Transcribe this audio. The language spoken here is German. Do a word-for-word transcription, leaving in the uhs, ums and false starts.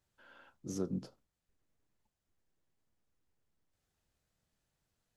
sind.